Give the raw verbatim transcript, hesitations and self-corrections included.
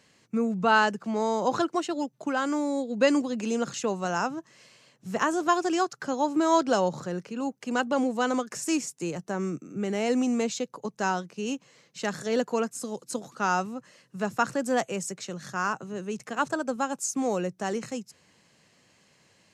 מעובד, כמו אוכל כמו שכולנו, רובנו רגילים לחשוב עליו, ואז עברת להיות קרוב מאוד לאוכל, כאילו כמעט במובן המרקסיסטי. אתה מנהל מין משק אוטרקי, שאחראי לכל הצורכיו, והפכת את זה לעסק שלך, והתקרבת לדבר עצמו, לתהליך הייצור.